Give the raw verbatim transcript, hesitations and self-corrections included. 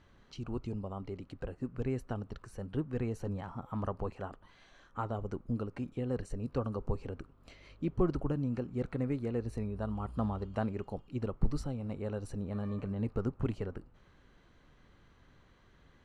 இருபத்தி ஒன்பதாம் தேதிக்கு பிறகு விரயஸ்தானத்திற்கு சென்று விரயசனியாக அமரப்போகிறார். அதாவது உங்களுக்கு ஏழரை சனி தொடங்கப் போகிறது. இப்பொழுது கூட நீங்கள் ஏற்கனவே ஏழரை சனி தான் மாட்டின மாதிரி தான் இருக்கும். இதில் புதுசாக என்ன ஏழரை சனி என நீங்கள் நினைப்பது புரிகிறது.